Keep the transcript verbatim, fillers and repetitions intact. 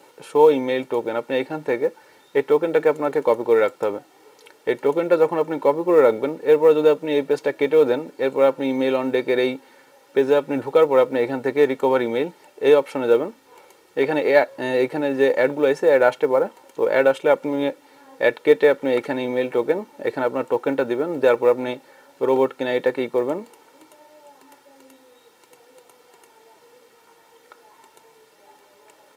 Show email token, আপনি এখান থেকে এই টোকেনটাকে আপনাকে কপি করে রাখতে হবে। এই টোকেনটা যখন আপনি কপি করে রাখবেন, এরপরে যদি আপনি এই পেজটা কেটেও দেন, এরপর আপনি ইমেইল অন ডেকের এই পেজে আপনি ঢোকার পরে আপনি এখান থেকে রিকভার ইমেইল এই অপশনে যাবেন। এখানে এখানে যে অ্যাডগুলো আছে অ্যাড আসতে পারে, তো অ্যাড আসলে আপনি অ্যাড কেটে আপনি এখানে ইমেইল টোকেন, এখানে আপনার টোকেনটা দিবেন, দেওয়ার পর আপনি রোবট কিনা এটা কি করবেন,